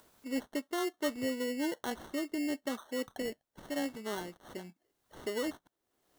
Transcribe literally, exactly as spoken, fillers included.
выступал под Лулулу особенной походкой с развальцем, свойственной